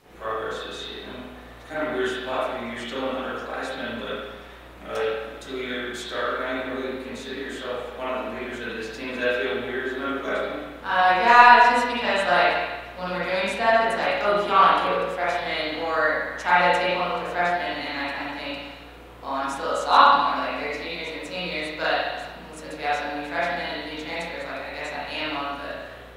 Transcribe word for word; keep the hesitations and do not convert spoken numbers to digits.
progress is, you know, kind of weird spot for you. You're still an underclassman, but uh, until you start now, you really consider yourself one of the leaders of this team. Does that feel weird as an underclassman? Uh, yeah, it's just because, like, when we're doing stuff, it's like, oh, Keon, get with the freshmen, or try to take one with the freshmen, and I kind of think, well, I'm still a sophomore, like, there's juniors and seniors, but since we have so many freshmen and new transfers, like, I guess I am on the